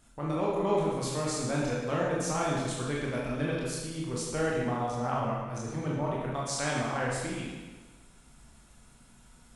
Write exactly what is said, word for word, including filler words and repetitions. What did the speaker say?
When the locomotive was first invented, learned scientists predicted that the limit of speed was thirty miles an hour, as the human body could not stand a higher speed.